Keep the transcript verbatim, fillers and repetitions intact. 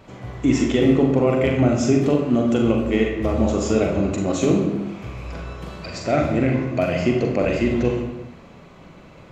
Y si quieren comprobar que es mansito, noten lo que vamos a hacer a continuación. Ahí está, miren, parejito, parejito.